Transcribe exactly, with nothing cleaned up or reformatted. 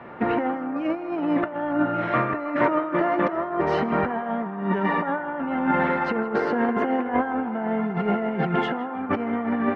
就算再浪漫也有终点。